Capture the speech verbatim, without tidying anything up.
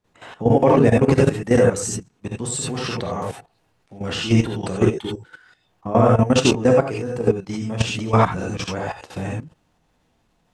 هما برضه بيعملوا كده في الدايرة، بس بتبص في وشه وتعرفه ومشيته وطريقته. اه لو ماشي قدامك كده انت دي ماشي، دي واحدة مش واحد، فاهم؟